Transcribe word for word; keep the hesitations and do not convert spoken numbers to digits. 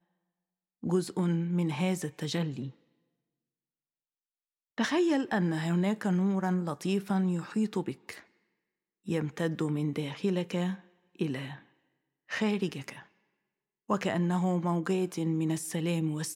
جزء من هذا التجلي. تخيل أن هناك نوراً لطيفاً يحيط بك، يمتد من داخلك إلى خارجك، وكأنه موجات من السلام والسلام